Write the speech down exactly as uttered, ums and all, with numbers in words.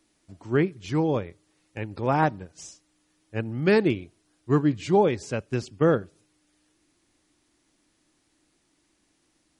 great joy and gladness, and many will rejoice at this birth.